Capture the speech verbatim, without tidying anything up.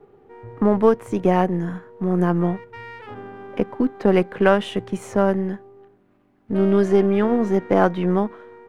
Mon beau tzigane, mon amant, écoute les cloches qui sonnent. Nous nous aimions éperdument